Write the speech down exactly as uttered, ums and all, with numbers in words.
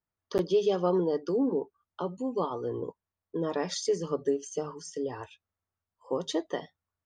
Тоді я вам не думу, а бувалину. Нарешті згодився гусляр. Хочете?